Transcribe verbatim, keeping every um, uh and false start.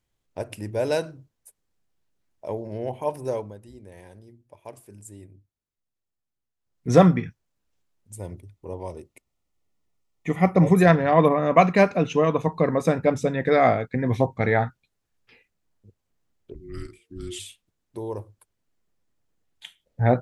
هات لي بلد او محافظة او مدينة يعني بحرف الزين. زامبيا. زامبيا، برافو عليك. شوف حتى المفروض واحد صفر. يعني اقعد أنا بعد كده اتقل شويه، اقعد افكر مثلا كام ثانيه كده كاني بفكر يعني. ماشي ماشي. دورك. هات